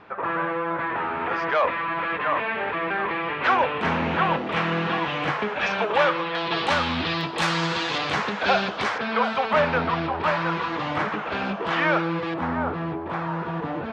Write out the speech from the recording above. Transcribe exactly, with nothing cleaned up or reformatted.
Let's go. Let's go. Go! Go! This is forever. No surrender. No surrender. Yeah.